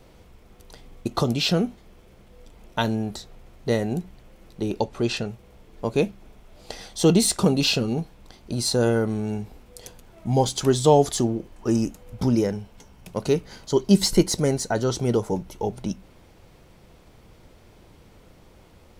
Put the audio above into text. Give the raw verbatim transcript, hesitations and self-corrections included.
a condition and then the operation. Okay, so this condition is um must resolve to a boolean. Okay, so if statements are just made up of, of the